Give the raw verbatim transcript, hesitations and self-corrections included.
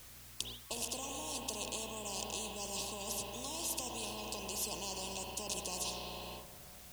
El tramo entre Évora y Badajoz no está bien acondicionado en la actualidad.